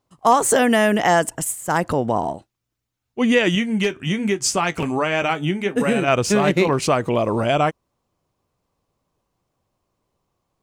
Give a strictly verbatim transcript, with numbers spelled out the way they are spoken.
also known as a cycle ball. Well, yeah, you can get you can get cycle and rad out. You can get rad out of cycle or cycle out of rad. I